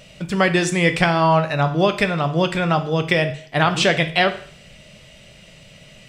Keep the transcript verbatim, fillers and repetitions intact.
through my Disney account, and I'm looking and I'm looking and I'm looking and I'm checking every